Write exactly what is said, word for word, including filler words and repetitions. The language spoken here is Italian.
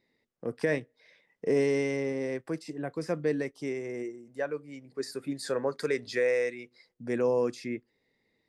Okay? Ehm, poi ci la cosa bella è che i dialoghi in questo film sono molto leggeri, veloci.